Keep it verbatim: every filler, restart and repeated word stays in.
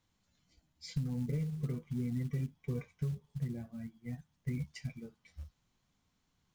Su nombre proviene del puerto de la bahía de Charlotte.